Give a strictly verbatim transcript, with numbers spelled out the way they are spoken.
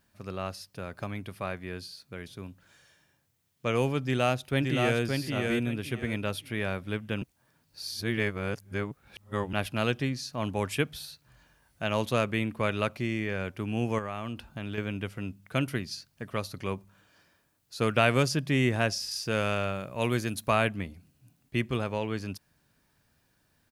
for the last, uh, coming to five years very soon. But over the last twenty years, twenty I've been in the shipping industry. I've lived in the nationalities on board ships. And also I've been quite lucky uh, to move around and live in different countries across the globe. So diversity has uh, always inspired me. People have always inspired